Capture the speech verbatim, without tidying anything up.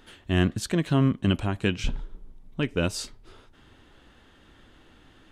And it's going to come in a package like this.